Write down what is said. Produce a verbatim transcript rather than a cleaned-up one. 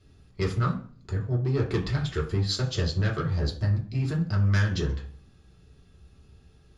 If not, there will be a catastrophe such as never has been even imagined.